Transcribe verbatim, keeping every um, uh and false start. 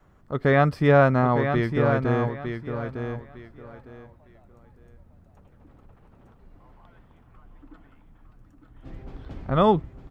Okay, anti-air now okay, would be a good idea. Would be a good idea. And oh,